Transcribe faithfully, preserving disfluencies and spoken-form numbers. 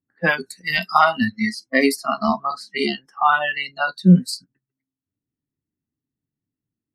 Pitcairn Island is based on almost entirely no tourism.